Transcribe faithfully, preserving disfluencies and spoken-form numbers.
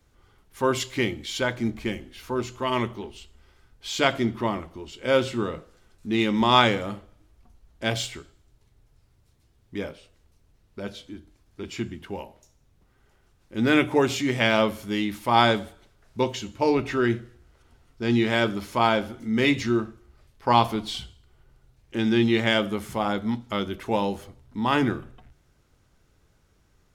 First Kings, Second Kings, First Chronicles, Second Chronicles, Ezra, Nehemiah, Esther. Yes, that's it. That should be twelve. And then, of course, you have the five books of poetry. Then you have the five major prophets. And then you have the five, uh, the twelve minor